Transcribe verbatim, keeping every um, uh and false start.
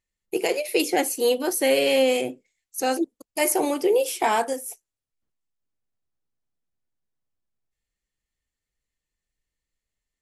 Fica difícil assim, você. Suas músicas são muito nichadas.